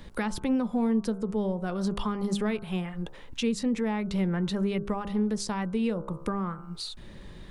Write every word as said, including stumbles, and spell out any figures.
Grasping the horns of the bull that was upon his right hand, Jason dragged him until he had brought him beside the yoke of bronze.